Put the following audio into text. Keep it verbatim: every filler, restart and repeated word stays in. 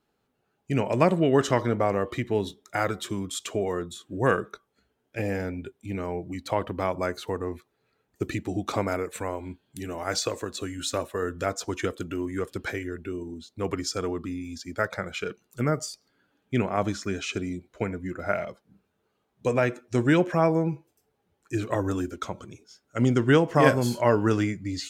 you know, a lot of what we're talking about are people's attitudes towards work. And, you know, we talked about like sort of the people who come at it from, you know, I suffered, so you suffered. That's what you have to do. You have to pay your dues. Nobody said it would be easy, that kind of shit. And that's, you know, obviously a shitty point of view to have. But like the real problem is are really the companies. I mean, the real problem yes. are really these